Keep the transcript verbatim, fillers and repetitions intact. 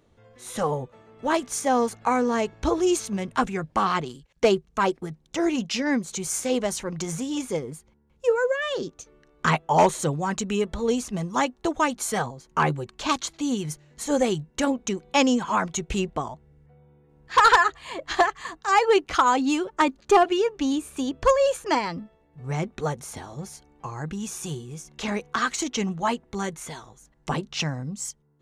So, white cells are like policemen of your body. They fight with dirty germs to save us from diseases. You are right. I also want to be a policeman like the white cells. I would catch thieves so they don't do any harm to people. Ha ha! I would call you a W B C policeman. Red blood cells, R B Cs, carry oxygen white blood cells, fight germs,